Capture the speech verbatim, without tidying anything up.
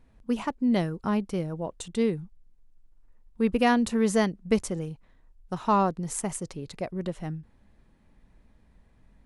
We had no idea what to do. We began to resent bitterly the hard necessity to get rid of him.